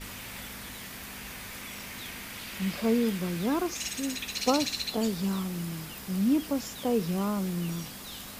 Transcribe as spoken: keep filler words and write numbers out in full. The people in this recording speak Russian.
Михаил Боярский. Постоянно, непостоянно.